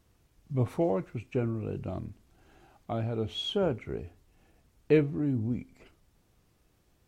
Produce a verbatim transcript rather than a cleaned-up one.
Before it was generally done, I had a surgery every week